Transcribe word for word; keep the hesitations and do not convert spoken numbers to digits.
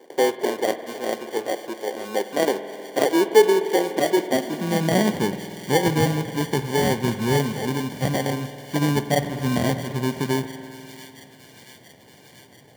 those transactions now because that people earn make money. Now, each of these things have reflected in their managers. What we're doing this week as well is reviewing, or even commenting, giving the practice analysis of each of these.